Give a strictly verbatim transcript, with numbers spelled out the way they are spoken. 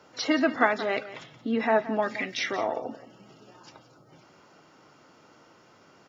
to the project, you have more control.